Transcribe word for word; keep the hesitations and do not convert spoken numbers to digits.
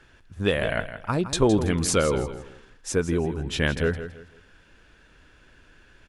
"There, I told him so," said the old enchanter.